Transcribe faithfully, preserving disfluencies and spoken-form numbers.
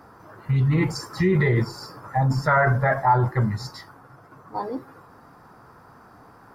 "He needs three days," answered the alchemist.